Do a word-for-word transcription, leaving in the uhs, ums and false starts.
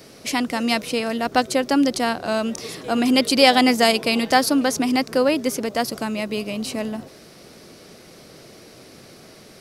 شان کامیاب شي او الله پاک چرته هم د چا مهنت چې دی هغه نه ضایع کوي. نو تاسو هم بس مهنت کوئ، داسې به تاسو کامیابیږئ انشاءالله.